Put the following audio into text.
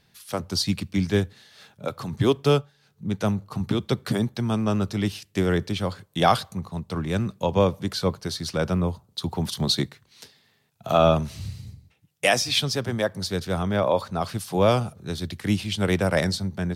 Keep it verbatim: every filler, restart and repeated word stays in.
Fantasiegebilde äh, Computer. Mit einem Computer könnte man dann natürlich theoretisch auch Yachten kontrollieren, aber wie gesagt, das ist leider noch Zukunftsmusik. Ähm, ja, es ist schon sehr bemerkenswert. Wir haben ja auch nach wie vor, also die griechischen Reedereien sind meine